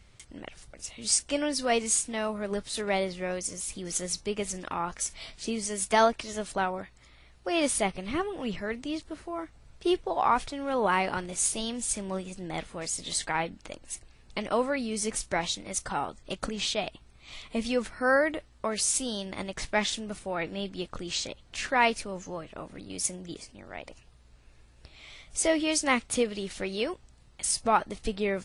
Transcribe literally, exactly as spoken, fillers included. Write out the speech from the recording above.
Metaphors. Her skin was white as snow, her lips were red as roses. He was as big as an ox. She was as delicate as a flower. Wait a second, haven't we heard these before? People often rely on the same similes and metaphors to describe things. An overused expression is called a cliché. If you have heard or seen an expression before, it may be a cliché. Try to avoid overusing these in your writing. So here's an activity for you. Spot the figure of